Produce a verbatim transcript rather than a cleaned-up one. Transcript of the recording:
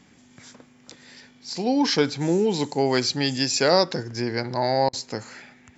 слушать музыку восьмидесятых девяностых